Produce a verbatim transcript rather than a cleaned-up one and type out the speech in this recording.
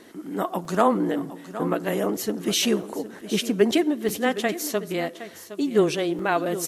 no, ogromnym, wymagającym wysiłku. Jeśli będziemy wyznaczać sobie i duże, i małe